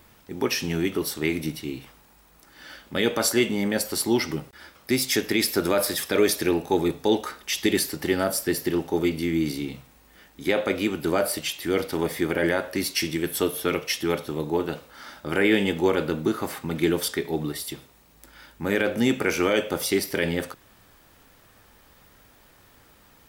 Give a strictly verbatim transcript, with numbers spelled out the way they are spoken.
и больше не увидел своих детей. Мое последнее место службы – тысяча триста двадцать второй стрелковый полк четыреста тринадцатой стрелковой дивизии. Я погиб двадцать четвёртого февраля тысяча девятьсот сорок четвёртого года в районе города Быхов Могилевской области. Мои родные проживают по всей стране.